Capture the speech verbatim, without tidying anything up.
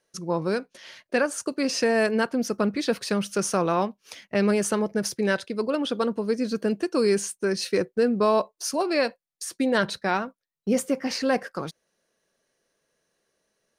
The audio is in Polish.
z głowy. Teraz skupię się na tym, co pan pisze w książce Solo, Moje samotne wspinaczki. W ogóle muszę panu powiedzieć, że ten tytuł jest świetny, bo w słowie wspinaczka jest jakaś lekkość.